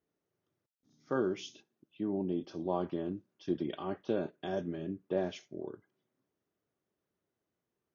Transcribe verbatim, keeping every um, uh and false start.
First, you will need to log in to the Okta admin dashboard.